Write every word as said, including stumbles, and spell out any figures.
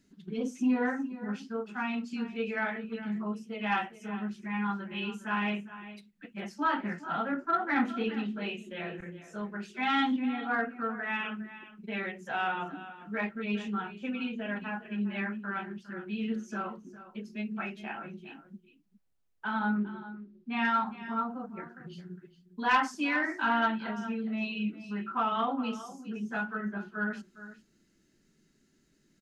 This year, we're still trying to figure out if we can host it at Silver Strand on the Bay side. But guess what? There's other programs taking place there. There's the Silver Strand Junior Guard program. There's um, recreational activities that are happening there for underserved youth. So it's been quite challenging. Um, now, I'll go here first. Last year, uh, as you may recall, we, we suffered the first